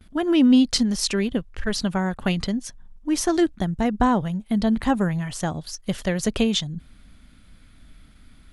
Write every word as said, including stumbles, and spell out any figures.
When we meet in the street a person of our acquaintance, we salute them by bowing and uncovering ourselves, if there is occasion.